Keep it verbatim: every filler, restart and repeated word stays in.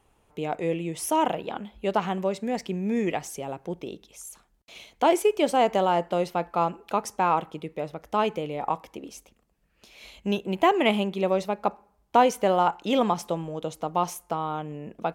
öljysarjan, jota hän voisi myöskin myydä siellä putiikissa. Tai sitten jos ajatellaan, että olisi vaikka kaksi pääarkkityyppiä, olisi vaikka taiteilija ja aktivisti, Ni, niin tämmöinen henkilö voisi vaikka taistella ilmastonmuutosta vastaan vaikka